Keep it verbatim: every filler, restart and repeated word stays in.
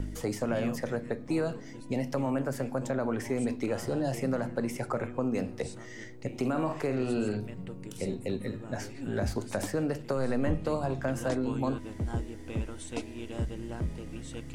Se hizo la denuncia respectiva y en estos momentos se encuentra la Policía de Investigaciones haciendo las pericias correspondientes. Estimamos que el, el, el, el, la, la sustracción de estos elementos alcanza el monto.